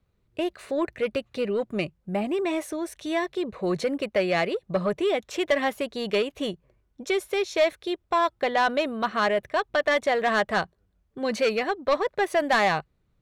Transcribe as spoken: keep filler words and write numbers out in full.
एक food critic के रूप में, मैंने महसूस किया कि भोजन की तैयारी बहुत ही अच्छी तरह से की गई थी, जिससे शेफ की पाक कला में महारत का पता चल रहा था। मुझे यह बहुत पसंद आया।